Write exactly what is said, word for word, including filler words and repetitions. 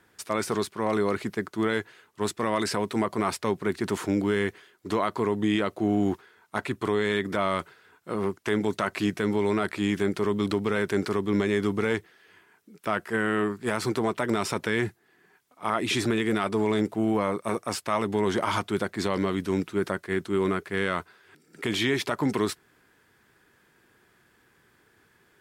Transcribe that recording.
Stále sa rozprávali o architektúre, rozprávali sa o tom, ako na stavprojekte to funguje, kto ako robí, akú, aký projekt a ten bol taký, ten bol onaký, tento robil dobre, tento robil menej dobre. Tak ja som to mal tak nasaté a išli sme niekde na dovolenku a, a, a stále bolo, že aha, tu je taký zaujímavý dom, tu je také, tu je onaké a keď žiješ v takom prostredí,